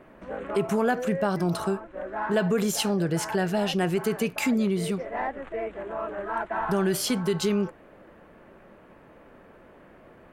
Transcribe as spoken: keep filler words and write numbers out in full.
Et pour la plupart d'entre eux, l'abolition de l'esclavage n'avait été qu'une illusion. Dans le site de Jim